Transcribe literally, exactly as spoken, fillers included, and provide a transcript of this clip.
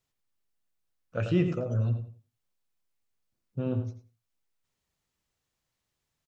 اكيد طبعا. مم.